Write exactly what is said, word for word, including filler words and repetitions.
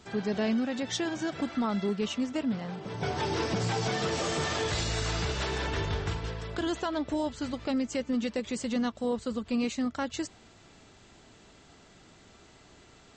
Студияда Айнура Жакшы кызы, кутмандуу кечиңиздер менен. Кыргызстандын Коопсуздук комитетинин жетекчиси жана Коопсуздук кеңешинин катчысы